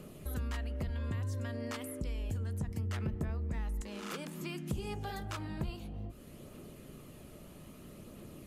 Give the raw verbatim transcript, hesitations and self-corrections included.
Somebody gonna match my nasty. Pillow talking got my throat raspy. If you keep up with me,